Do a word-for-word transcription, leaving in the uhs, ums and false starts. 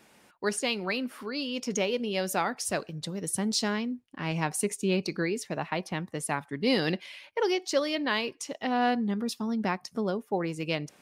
We're staying rain-free today in the Ozarks, so enjoy the sunshine. I have sixty-eight degrees for the high temp this afternoon. It'll get chilly at night, uh, numbers falling back to the low forties again.